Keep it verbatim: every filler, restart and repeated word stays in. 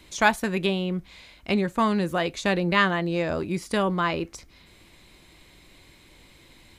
stress of the game and your phone is like shutting down on you, you still might